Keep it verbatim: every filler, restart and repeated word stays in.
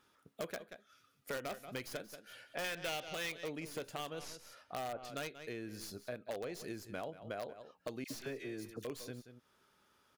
Okay. Okay. Fair enough. Fair enough. Makes sense. Makes sense. And uh, playing Elisa Thomas uh, tonight is, and always, is Mel. Mel. Elisa is the most